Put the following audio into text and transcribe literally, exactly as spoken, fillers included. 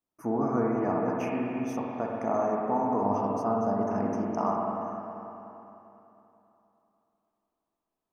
苦去又一村熟不佳，幫個後生仔睇鐵打。